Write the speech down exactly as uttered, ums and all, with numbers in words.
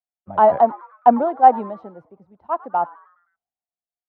I, I'm I'm really glad you mentioned this because we talked about